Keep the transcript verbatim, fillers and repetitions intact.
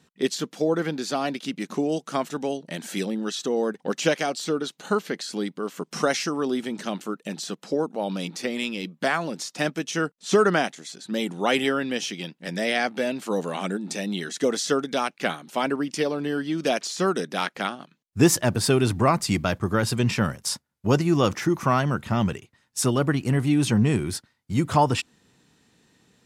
It's supportive and designed to keep you cool, comfortable, and feeling restored. Or check out Serta's Perfect Sleeper for pressure-relieving comfort and support while maintaining a balanced temperature. Serta mattresses made right here in Michigan, and they have been for over one hundred ten years. Go to Serta dot com. Find a retailer near you. That's Serta dot com. This episode is brought to you by Progressive Insurance. Whether you love true crime or comedy, celebrity interviews or news, you call the